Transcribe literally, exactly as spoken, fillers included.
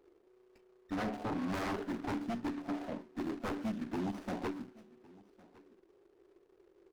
L'entreménage est possible et profond, et les papilles du pénis sont petites.